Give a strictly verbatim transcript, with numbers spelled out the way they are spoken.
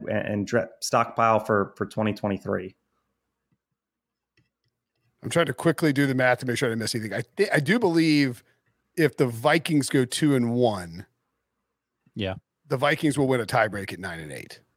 and dre- stockpile for, for twenty twenty-three? I'm trying to quickly do the math to make sure I didn't miss anything. I th- I do believe if the Vikings go two and one, yeah, the Vikings will win a tiebreak at nine and eight.